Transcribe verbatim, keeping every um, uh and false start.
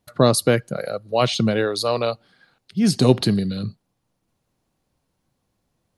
prospect. I, I've watched him at Arizona. He's dope to me, man.